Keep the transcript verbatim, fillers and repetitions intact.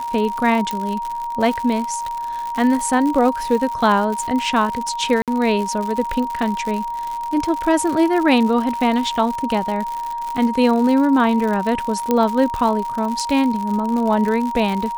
fade gradually, like mist, and the sun broke through the clouds and shot its cheering rays over the pink country, until presently the rainbow had vanished altogether, and the only reminder of it was the lovely Polychrome standing among the wondering band of